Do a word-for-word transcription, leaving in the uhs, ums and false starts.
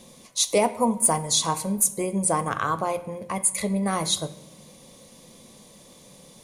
Schwerpunkt seines Schaffens bilden seine Arbeiten als Kriminalschriftsteller.